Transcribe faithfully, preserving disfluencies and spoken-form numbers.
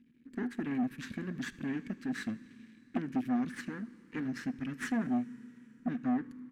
Poi la fiscale bespreken tussen il divorzio e la separazione, maar ook